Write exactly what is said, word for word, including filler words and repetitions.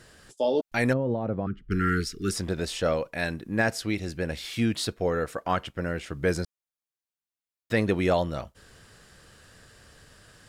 Follow. I know a lot of entrepreneurs listen to this show, and NetSuite has been a huge supporter for entrepreneurs, for business, thing that we all know.